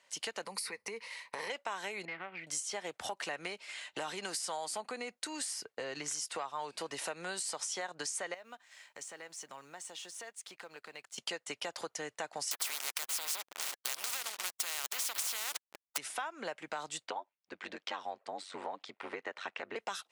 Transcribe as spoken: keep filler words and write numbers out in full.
Connecticut a donc souhaité réparer une erreur judiciaire et proclamer leur innocence. On connaît tous euh, les histoires hein, autour des fameuses sorcières de Salem. Salem, c'est dans le Massachusetts, qui, comme le Connecticut et quatre autres États constitués il y a quatre cents ans, la Nouvelle-Angleterre des sorcières, des femmes la plupart du temps, de plus de quarante ans souvent, qui pouvaient être accablées par